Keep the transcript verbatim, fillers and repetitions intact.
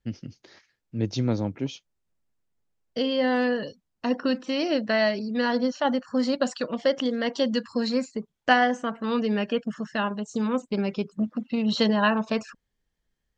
Mais dis-moi en plus. Et euh, à côté, bah, il m'est arrivé de faire des projets parce qu'en fait, les maquettes de projets, c'est pas simplement des maquettes où il faut faire un bâtiment, c'est des maquettes beaucoup plus générales en fait.